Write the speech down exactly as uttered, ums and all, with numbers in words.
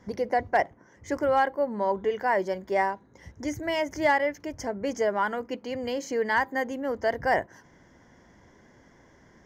नदी के तट पर शुक्रवार को मॉक ड्रिल का आयोजन किया, जिसमें एस डी आर एफ के छब्बीस जवानों की टीम ने शिवनाथ नदी में उतरकर